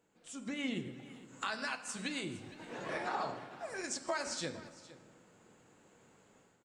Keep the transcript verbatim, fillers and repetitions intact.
To be or not to be? You know, it's a question.